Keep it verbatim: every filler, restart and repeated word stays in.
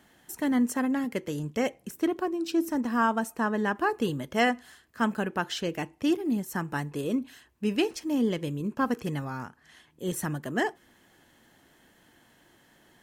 ගණන් සරණාගතයින්ට ස්ථිරපදිංචිය සඳහා අවස්ථාව ලබා දීමට කම්කරු පක්ෂය ගත් තීරණය සම්බන්ධයෙන් විවේචන එල්ල වෙමින් පවතිනවා. ඒ සමගම